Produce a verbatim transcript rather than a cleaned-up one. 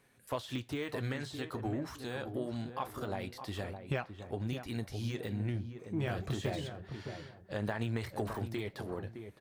faciliteert een menselijke behoefte om afgeleid te zijn. Ja. Om niet in het hier en nu ja, te precies. zijn. En daar niet mee geconfronteerd te worden.